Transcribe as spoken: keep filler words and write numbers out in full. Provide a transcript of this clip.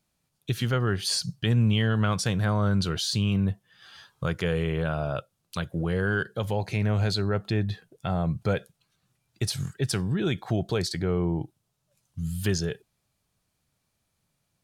if you've ever been near Mount Saint Helens or seen like a uh, like where a volcano has erupted, um, but it's it's a really cool place to go visit.